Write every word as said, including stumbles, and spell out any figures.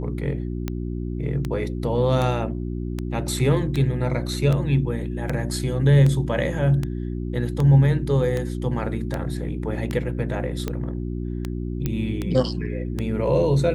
porque eh, pues toda acción tiene una reacción y pues la reacción de su pareja en estos momentos es tomar distancia y pues hay que respetar eso, hermano. Y No, pues mi bro, o sea,